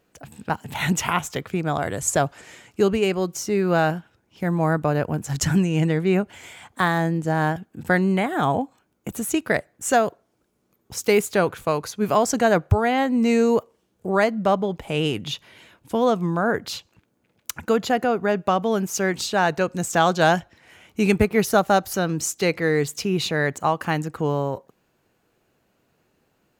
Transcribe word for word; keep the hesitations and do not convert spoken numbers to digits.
a fantastic female artist. So you'll be able to uh, hear more about it once I've done the interview. And uh, for now, it's a secret. So stay stoked, folks. We've also got a brand new Redbubble page full of merch. Go check out Redbubble and search uh, Dope Nostalgia. You can pick yourself up some stickers, t-shirts, all kinds of cool